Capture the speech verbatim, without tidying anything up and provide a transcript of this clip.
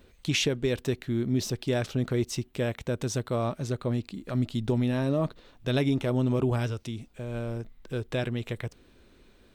kisebb értékű műszaki elektronikai cikkek, tehát ezek, a, ezek amik, amik így dominálnak, de leginkább mondom a ruházati termékeket.